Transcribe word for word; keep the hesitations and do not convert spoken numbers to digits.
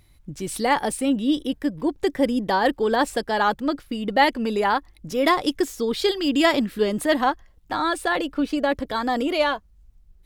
जिसलै असें गी इक गुप्त खरीदार कोला सकारात्मक फीडबैक मिलेआ जेह्ड़ा इक सोशल मीडिया इन्फ्लुएंसर हा तां साढ़ी खुशी दा ठकाना नेईं रेहा।